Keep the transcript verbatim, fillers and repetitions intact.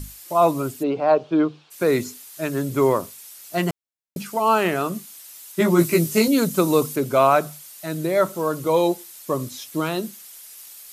problems they had to face and endure. And in triumph, he would continue to look to God and therefore go from strength